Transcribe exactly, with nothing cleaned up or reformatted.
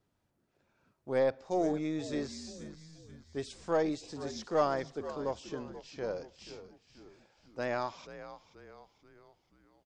where Paul uses this phrase to describe the Colossian church. They are